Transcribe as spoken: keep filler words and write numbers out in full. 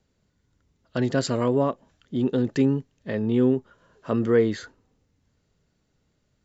Anita Sarawak Ying E Ding and Neil Humphreys